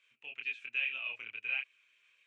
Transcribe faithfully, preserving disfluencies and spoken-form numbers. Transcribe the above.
Poppetjes verdelen over de bedrijf.